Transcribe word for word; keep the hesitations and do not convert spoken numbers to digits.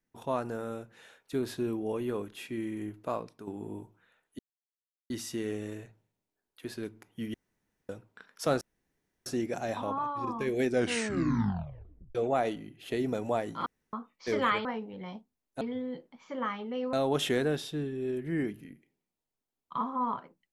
话呢，就是我有去报读一些，就是语言，算是一个爱好吧。就是对我也在学嗯，一个外语，学一门外语。哦，是哪一外语嘞？日是哪一类外？呃，我学的是日语。哦，